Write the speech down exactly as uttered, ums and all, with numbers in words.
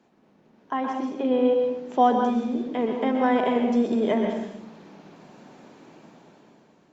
I C A, four D, and M I N D E F.